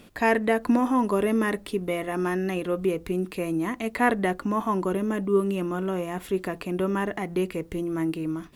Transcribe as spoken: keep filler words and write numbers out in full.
Kar dak mohongore mar Kibera man Nairobi e piny Kenya e kar dak mohongore maduong'ie moloyo e Afrika kendo mar adek e piny mangima.